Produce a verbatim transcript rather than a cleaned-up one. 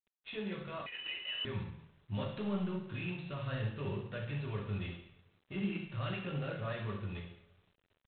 యొక్క మత్తుమందు క్రీమ్ సహాయంతో తగ్గించబడుతుంది. ఇది స్థానికంగా రాయబడుతుంది.